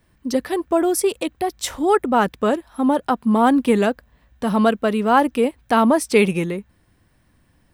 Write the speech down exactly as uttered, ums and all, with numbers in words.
जखन पड़ोसी एकटा छोट बात पर हमर अपमान केलक तऽ हमर परिवारकेँ तामस चढ़ि गेलै।